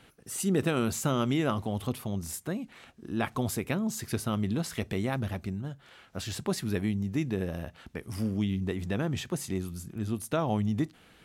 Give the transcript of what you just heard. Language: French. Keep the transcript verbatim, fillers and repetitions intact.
S'ils mettaient un cent mille en contrat de fonds distincts, la conséquence, c'est que ce cent mille-là serait payable rapidement. Parce que je ne sais pas si vous avez une idée de... Ben, vous, oui, évidemment, mais je ne sais pas si les, audi- les auditeurs ont une idée